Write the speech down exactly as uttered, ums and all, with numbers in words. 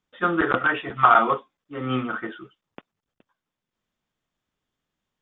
de los Reyes Magos y el Niño Jesús.